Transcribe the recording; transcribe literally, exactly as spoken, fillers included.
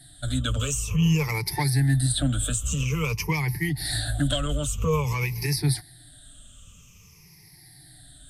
de Bressuire à la troisième édition de Festigeux à Thouars. Et puis nous parlerons sport avec dès ce soir